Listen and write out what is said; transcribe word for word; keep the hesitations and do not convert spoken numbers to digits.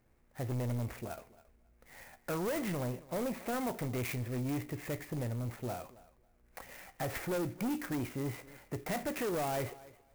has a minimum flow. Originally, only thermal conditions were used to fix the minimum flow. As flow decreases, the temperature rise